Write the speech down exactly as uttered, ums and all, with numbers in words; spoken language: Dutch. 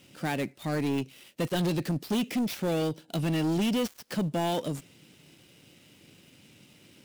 Democratic Party that's under the complete control of an elitist cabal of